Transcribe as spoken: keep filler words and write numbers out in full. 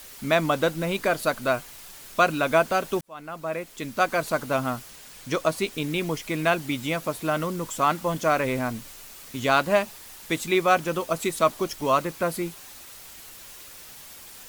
ਮੈਂ ਮਦਦ ਨਹੀਂ ਕਰ ਸਕਦਾ, ਪਰ ਲਗਾਤਾਰ ਤੂਫਾਨਾਂ ਬਾਰੇ ਚਿੰਤਾ ਕਰ ਸਕਦਾ ਹਾਂ ਜੋ ਅਸੀਂ ਇੰਨੀ ਮੁਸ਼ਕਿਲ ਨਾਲ ਬੀਜੀਆਂ ਫਸਲਾਂ ਨੂੰ ਨੁਕਸਾਨ ਪਹੁੰਚਾ ਰਹੇ ਹਨ। ਯਾਦ ਹੈ ਪਿਛਲੀ ਵਾਰ ਜਦੋਂ ਅਸੀਂ ਸਭ ਕੁਝ ਗੁਆ ਦਿੱਤਾ ਸੀ?